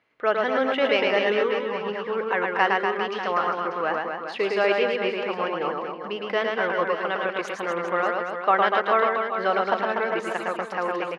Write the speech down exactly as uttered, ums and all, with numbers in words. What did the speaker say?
প্ৰধানমন্ত্ৰী বেংগালুৰু মহীশূৰ আৰু কালকাটিত সেৱা আগবঢ়োৱা শ্ৰী জয়দেৱ বৃদ্ধমন্য বিজ্ঞান আৰু গৱেষণা প্ৰতিষ্ঠানৰ ওপৰত কৰ্ণাটকৰ জনসাধাৰণৰ বিশ্বাসৰ কথা উল্লেখ